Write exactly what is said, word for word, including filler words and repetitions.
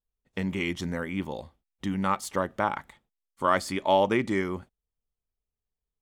engage in their evil. Do not strike back, for I see all they do